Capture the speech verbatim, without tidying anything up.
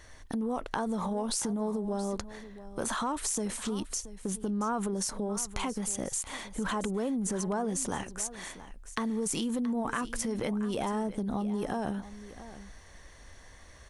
And what other horse in all the world was half so fleet as the marvelous horse Pegasus, who had wings as well as legs, and was even more active in the air than on the earth?